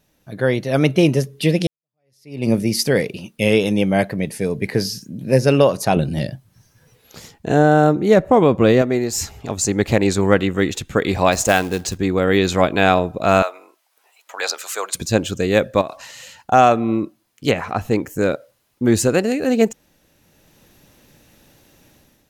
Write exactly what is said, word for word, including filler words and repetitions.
Agreed. I mean, Dean, does, do you think it's the highest ceiling of these three in the American midfield? Because there's a lot of talent here. Um, yeah, probably. I mean, it's obviously McKennie's already reached a pretty high standard to be where he is right now. Um, he probably hasn't fulfilled his potential there yet, but um, yeah, I think that Musa. Then, then again,